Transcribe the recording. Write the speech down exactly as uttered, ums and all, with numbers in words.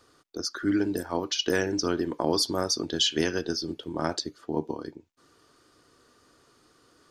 Das Kühlen der Hautstellen soll dem Ausmaß und der Schwere der Symptomatik vorbeugen.